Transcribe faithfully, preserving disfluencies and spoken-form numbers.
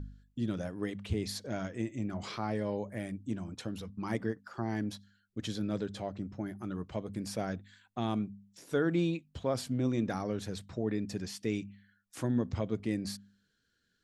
you know, that rape case uh, in, in Ohio, and, you know, in terms of migrant crimes, which is another talking point on the Republican side. Um, thirty plus million dollars has poured into the state from Republicans